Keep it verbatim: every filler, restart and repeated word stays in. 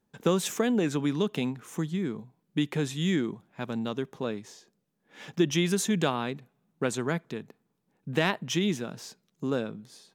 Those friendlies will be looking for you because you have another place. The Jesus who died, resurrected, that Jesus lives.